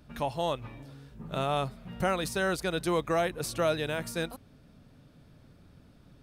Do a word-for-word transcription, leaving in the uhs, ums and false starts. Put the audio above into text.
Cajon. Uh, apparently Sarah's going to do a great Australian accent.